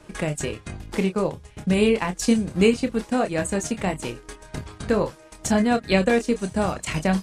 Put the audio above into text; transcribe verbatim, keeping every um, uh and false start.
까지, 그리고 매일 아침 네 시부터 여섯 시까지, 또 저녁 여덟 시부터 자정